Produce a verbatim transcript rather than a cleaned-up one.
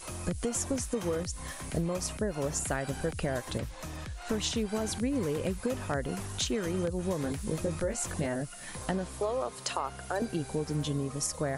But this was the worst and most frivolous side of her character, for she was really a good-hearted, cheery little woman with a brisk manner and a flow of talk unequaled in Geneva Square.